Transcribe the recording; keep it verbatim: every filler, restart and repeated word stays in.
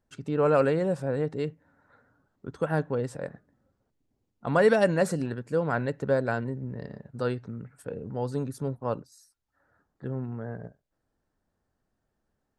كتير ولا قليله، فديت ايه بتكون حاجه كويسه يعني. اما ايه بقى الناس اللي بتلاقيهم على النت بقى اللي عاملين آه، دايت م- ف- مبوظين جسمهم خالص، تلاقيهم آه،